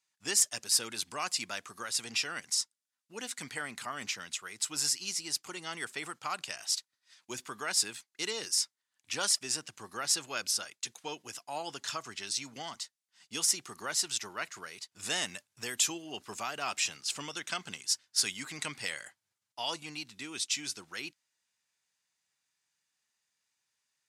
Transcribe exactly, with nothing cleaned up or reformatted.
This episode is brought to you by Progressive Insurance. What if comparing car insurance rates was as easy as putting on your favorite podcast? With Progressive, it is. Just visit the Progressive website to quote with all the coverages you want. You'll see Progressive's direct rate, then their tool will provide options from other companies so you can compare. All you need to do is choose the rate